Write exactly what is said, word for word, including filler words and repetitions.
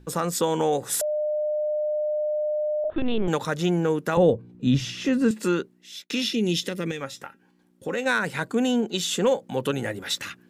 山荘のきゅうにんの歌人の歌を一首ずつ色紙にしたためました。これが百人一首の元になりました。